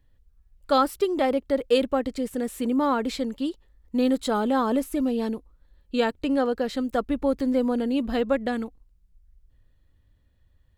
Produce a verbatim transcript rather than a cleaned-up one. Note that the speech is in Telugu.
కాస్టింగ్ డైరెక్టర్ ఏర్పాటు చేసిన సినిమా ఆడిషన్కి నేను చాలా ఆలస్యమయ్యాను, యాక్టింగ్ అవకాశం తప్పిపోతుందేమోనని భయపడ్డాను.